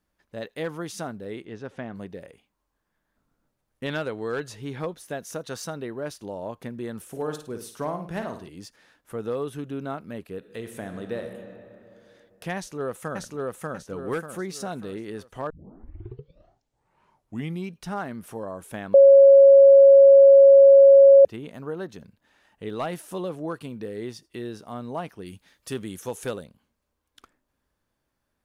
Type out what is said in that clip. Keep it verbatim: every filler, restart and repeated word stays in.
that every Sunday is a family day. In other words, he hopes that such a Sunday rest law can be enforced with strong penalties for those who do not make it a family day. Castler affirms, Castler affirms the work-free Sunday is part. We need time for our family and religion. A life full of working days is unlikely to be fulfilling.